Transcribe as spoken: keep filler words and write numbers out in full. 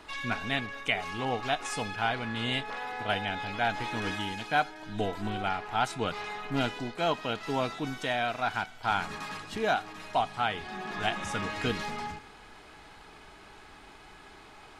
หนักแน่นแก่นโลกและส่งท้ายวันนี้รายงานทางด้านเทคโนโลยีนะครับโบกมือลาพาสเวิร์ดเมื่อ Google เปิดตัวกุญแจรหัสผ่านเชื่อปลอดภัยและสนุกขึ้น